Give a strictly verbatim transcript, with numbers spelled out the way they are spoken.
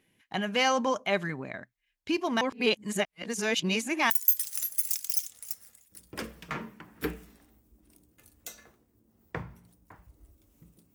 and available everywhere. People may be